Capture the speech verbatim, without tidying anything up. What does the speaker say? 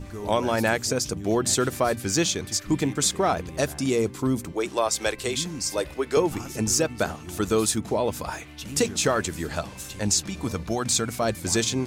Online access to board-certified physicians who can prescribe F D A-approved weight loss medications like Wegovy and Zepbound for those who qualify. Take charge of your health and speak with a board-certified physician